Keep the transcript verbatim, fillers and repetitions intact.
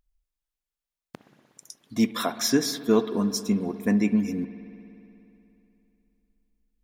Die Praxis wird uns die notwendigen Hin